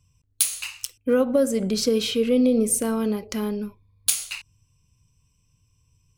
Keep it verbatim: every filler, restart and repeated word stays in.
Robo zidisha ishirini ni sawa na tano.